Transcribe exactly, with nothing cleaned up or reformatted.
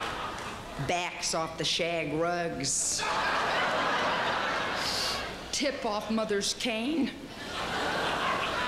backs off the shag rugs, tip off Mother's cane.